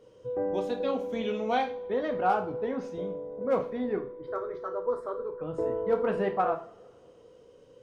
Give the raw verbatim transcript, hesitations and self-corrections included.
Você tem um filho, não é? Bem lembrado, tenho sim. O meu filho estava no estado avançado do câncer e eu precisei parar.